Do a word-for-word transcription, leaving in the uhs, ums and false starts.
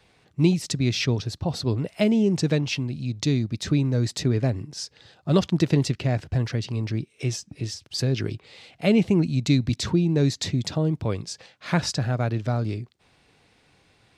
needs to be as short as possible. And any intervention that you do between those two events, and often definitive care for penetrating injury is, is surgery, anything that you do between those two time points has to have added value.